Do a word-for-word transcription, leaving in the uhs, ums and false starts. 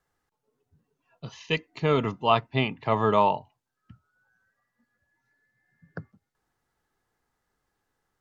A thick coat of black paint covered all.